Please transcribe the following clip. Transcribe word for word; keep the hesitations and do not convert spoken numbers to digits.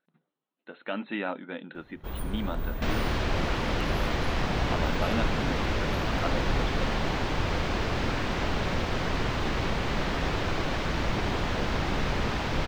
Das ganze Jahr über interessiert sich niemand dafür. Aber an Weihnachten ist alles verstanden.